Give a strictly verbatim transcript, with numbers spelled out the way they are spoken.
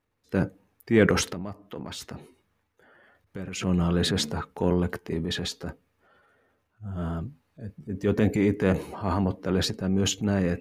tiedostamattomasta, persoonallisesta, kollektiivisesta. Et jotenkin itse hahmottelen sitä myös näin,